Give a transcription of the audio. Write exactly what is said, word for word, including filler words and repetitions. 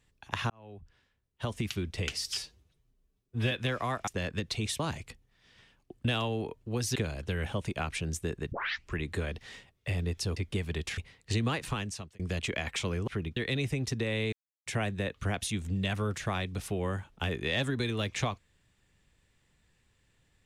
how healthy food tastes. That there are that that taste like. Now, was it good? There are healthy options that that are pretty good, and it's okay to give it a try because you might find something that you actually like. Pretty. Is there anything today tried that perhaps you've never tried before? I, everybody liked chocolate.